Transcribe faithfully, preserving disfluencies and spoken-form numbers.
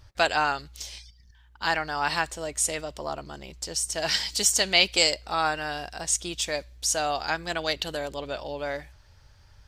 But um I don't know. I have to like save up a lot of money just to just to make it on a, a ski trip. So I'm gonna wait till they're a little bit older.